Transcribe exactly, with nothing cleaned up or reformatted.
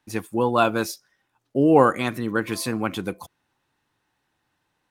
if Will Levis or Anthony Richardson went to the